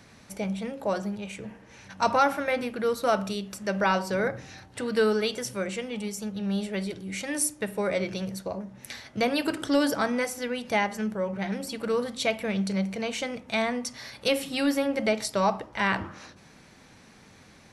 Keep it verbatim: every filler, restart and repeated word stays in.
extension causing issue. Apart from it, you could also update the browser to the latest version, reducing image resolutions before editing as well. Then you could close unnecessary tabs and programs. You could also check your internet connection, and if using the desktop app,